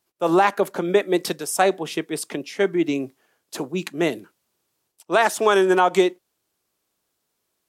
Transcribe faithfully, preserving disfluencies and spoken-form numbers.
the lack of commitment to discipleship is contributing to weak men. Last one, and then I'll get